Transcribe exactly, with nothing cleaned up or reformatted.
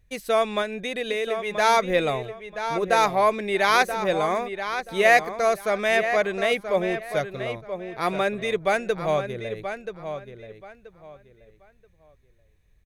सँ मंदिर लेल विदा भेलहुँ, मुदा हम निराश भेलहुँ किएक तऽ समय पर नहि पहुँच सकलहुँ आ मंदिर बंद भऽ गेलै।